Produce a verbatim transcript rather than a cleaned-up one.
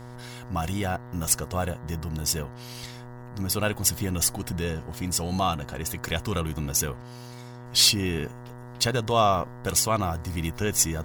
Maria, născătoarea de Dumnezeu. Dumnezeu nu are cum să fie născut de o ființă umană, care este creatura lui Dumnezeu. Și cea de-a doua persoană a divinității, a